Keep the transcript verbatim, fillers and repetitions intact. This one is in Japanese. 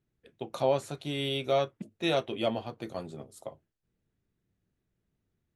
えっと、川崎があって、あとヤマハって感じなんですか？